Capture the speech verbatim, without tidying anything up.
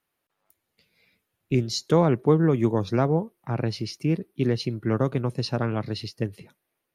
Instó al pueblo yugoslavo a resistir y les imploró que no cesaran la resistencia.